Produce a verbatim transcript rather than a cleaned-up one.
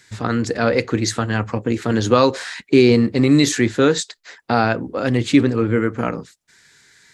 fund, our equities fund, and our property fund as well, in an industry first, uh, an achievement that we're very, very proud of.